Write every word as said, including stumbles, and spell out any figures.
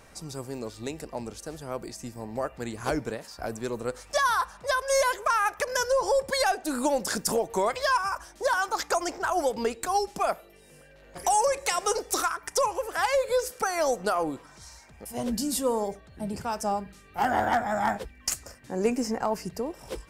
Soms zou vinden als Link een andere stem zou hebben, is die van Mark-Marie Huibrechts uit Wereldrijd. Ja, ja, neermaak, ik heb net een roepie uit de grond getrokken hoor. Ja, ja, daar kan ik nou wat mee kopen. Oh, ik heb een tractor vrijgespeeld. Nou. Vin Diesel. En die gaat dan. En Link is een elfje, toch?